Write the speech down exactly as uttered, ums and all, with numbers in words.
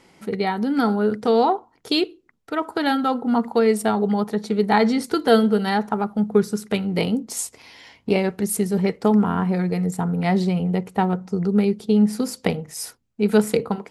Feriado não, eu tô aqui procurando alguma coisa, alguma outra atividade e estudando, né? Eu tava com cursos pendentes e aí eu preciso retomar, reorganizar minha agenda, que tava tudo meio que em suspenso. E você, como